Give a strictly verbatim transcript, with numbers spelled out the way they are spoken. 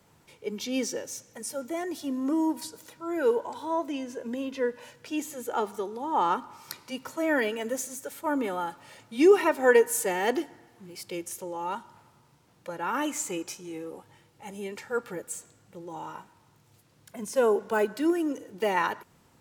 in Jesus. And so then he moves through all these major pieces of the law, declaring, and this is the formula, you have heard it said, and he states the law, but I say to you, and he interprets the law. And so by doing that,